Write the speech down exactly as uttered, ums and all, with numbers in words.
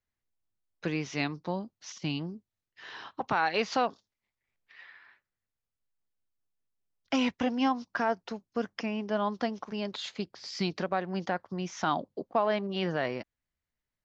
Por exemplo, sim. Opa, é só. É, para mim é um bocado porque ainda não tenho clientes fixos e trabalho muito à comissão. O qual é a minha ideia?